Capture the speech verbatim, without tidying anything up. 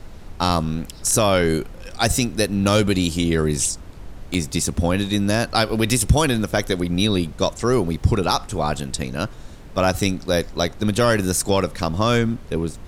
Um, so I think that nobody here is is disappointed in that. I, we're disappointed in the fact that we nearly got through and we put it up to Argentina. But I think that like the majority of the squad have come home. There was